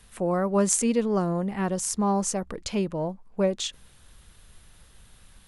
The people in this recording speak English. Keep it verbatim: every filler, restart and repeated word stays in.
four was seated alone at a small separate table, which